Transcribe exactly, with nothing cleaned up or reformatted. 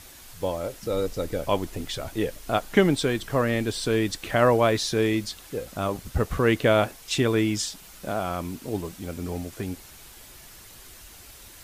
buy it, so that's okay. I would think so. Yeah. Uh, cumin seeds, coriander seeds, caraway seeds, yeah. uh, paprika, chilies, um, all the you know the normal thing.